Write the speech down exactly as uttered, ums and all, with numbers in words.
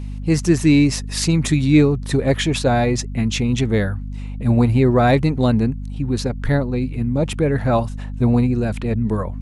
His disease seemed to yield to exercise and change of air, and when he arrived in London, he was apparently in much better health than when he left Edinburgh.